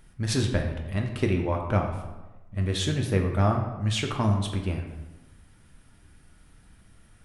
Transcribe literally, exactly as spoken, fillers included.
Missus Bennet and Kitty walked off, and as soon as they were gone, Mister Collins began.